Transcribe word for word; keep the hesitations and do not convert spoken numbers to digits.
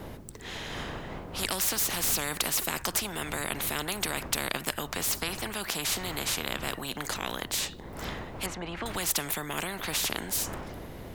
He also has served as faculty member and founding director of the Opus Faith and Vocation Initiative at Wheaton College. His Medieval Wisdom for Modern Christians,